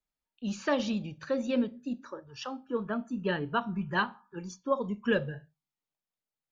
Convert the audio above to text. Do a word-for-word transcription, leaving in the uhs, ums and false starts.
Il s'agit du treizième titre de champion d'Antigua-et-Barbuda de l'histoire du club.